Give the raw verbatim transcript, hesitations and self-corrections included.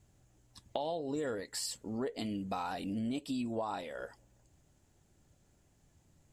All lyrics written by Nicky Wire.